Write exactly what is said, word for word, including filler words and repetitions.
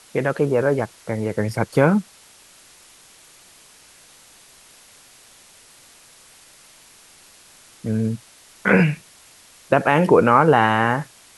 Cái đó cái da đó giặt càng giặt càng sạch chớ. Ừ. Đáp án của nó là